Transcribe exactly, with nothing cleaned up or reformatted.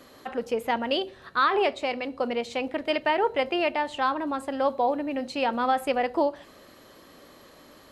చేశామని ఆలయ చైర్మన్ కొమిరె శంకర్ తెలిపారు. ప్రతి ఏటా శ్రావణ మాసంలో పౌర్ణమి నుంచి అమావాస్య వరకు